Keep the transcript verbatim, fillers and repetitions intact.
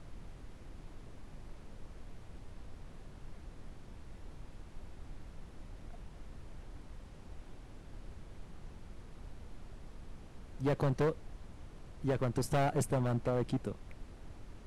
¿Y a cuánto, y a cuánto está esta manta de Quito?